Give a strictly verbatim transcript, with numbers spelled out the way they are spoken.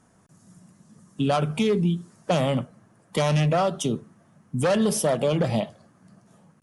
ਲੜਕੇ ਦੀ ਭੈਣ ਕੈਨੇਡਾ ਚ ਵੈਲ ਸੈਟਲਡ ਹੈ